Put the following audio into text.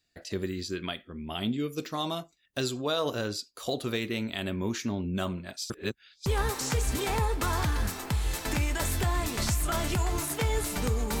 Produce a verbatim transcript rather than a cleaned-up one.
activities that might remind you of the trauma, as well as cultivating an emotional numbness. Держись в небо, ты достанешь свою звезду.